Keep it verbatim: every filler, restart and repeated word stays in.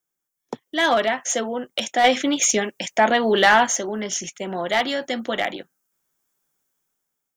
La hora, según esta definición, está regulada según el sistema horario temporario.